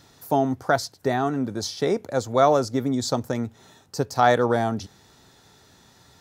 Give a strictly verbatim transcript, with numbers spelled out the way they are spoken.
foam pressed down into this shape, as well as giving you something to tie it around.